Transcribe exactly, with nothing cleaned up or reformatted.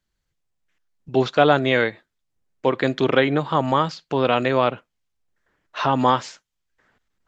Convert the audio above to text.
Busca la nieve, porque en tu reino jamás podrá nevar, jamás.